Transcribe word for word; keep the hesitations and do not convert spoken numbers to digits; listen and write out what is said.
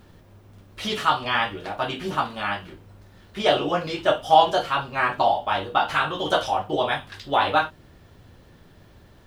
พี่ทำงานอยู่แล้วตอนนี้พี่ทำงานอยู่พี่อยากรู้ว่านิดจะพร้อมจะทำงานต่อไปหรือเปล่าถามตรงๆจะถอนตัวไหมไหวปะ